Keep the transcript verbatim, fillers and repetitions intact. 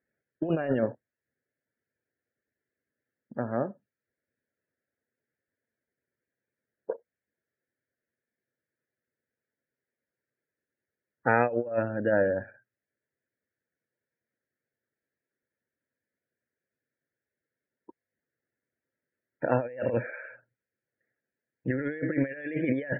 Un año. Ajá. Agua, ya, ya. A ver, yo creo que primero elegiría